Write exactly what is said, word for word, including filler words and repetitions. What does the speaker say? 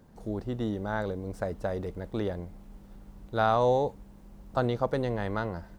ครูที่ดีมากเลยมึงใส่ใจเด็กนักเรียนแล้วตอนนี้เขาเป็นยังไงมั่งอะ